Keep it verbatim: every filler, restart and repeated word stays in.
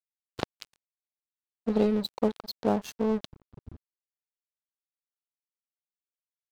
время сколько спрашиваю